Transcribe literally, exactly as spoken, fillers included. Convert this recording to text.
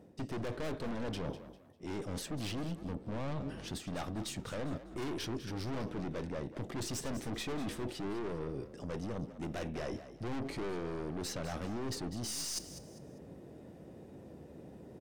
si tu es d'accord avec ton manager. Et ensuite, Gilles, donc moi, je suis l'arbitre suprême et je, je joue un peu les bad guys. Pour que le système fonctionne, il faut qu'il y ait, euh, on va dire, des bad guys. Donc, euh, le salarié se dit...